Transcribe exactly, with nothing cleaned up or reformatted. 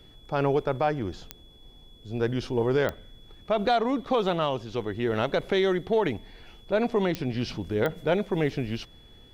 Find out what that value is. Isn't that useful over there? If I've got root cause analysis over here and I've got failure reporting, that information is useful there. That information is useful.